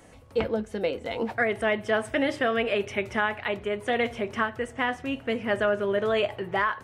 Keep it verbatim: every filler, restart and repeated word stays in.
It looks amazing. All right, so I just finished filming a TikTok. I did start a TikTok this past week because I was literally that